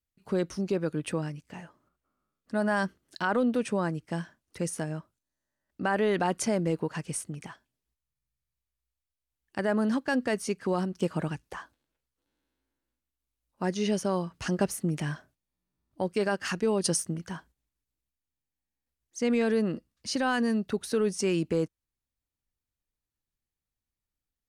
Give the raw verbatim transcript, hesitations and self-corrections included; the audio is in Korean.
그의 분개벽을 좋아하니까요. 그러나 아론도 좋아하니까 됐어요. 말을 마차에 메고 가겠습니다. 아담은 헛간까지 그와 함께 걸어갔다. 와주셔서 반갑습니다. 어깨가 가벼워졌습니다. 세뮤얼은 싫어하는 독소로즈의 입에